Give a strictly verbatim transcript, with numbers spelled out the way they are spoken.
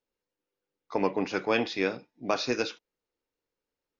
Com a conseqüència, va ser desconegut.